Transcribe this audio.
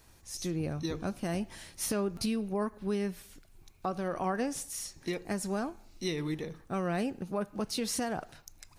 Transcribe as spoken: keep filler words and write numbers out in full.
studio. Yep. Okay. So do you work with other artists yep. as well? Yeah, we do. All right. What What's your setup?